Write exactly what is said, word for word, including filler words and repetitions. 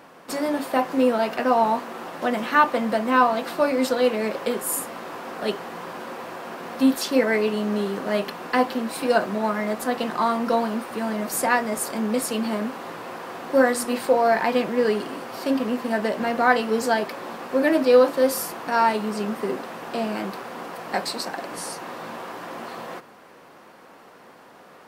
It didn't affect me like at all when it happened, but now like four years later it's like deteriorating me. Like I can feel it more, and it's like an ongoing feeling of sadness and missing him, whereas before I didn't really think anything of it. My body was like, we're gonna deal with this by using food and exercise.